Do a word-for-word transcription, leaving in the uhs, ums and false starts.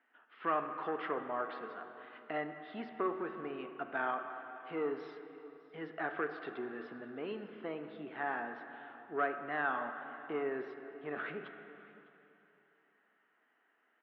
from cultural Marxism. And he spoke with me about his his efforts to do this. And the main thing he has right now is, you know,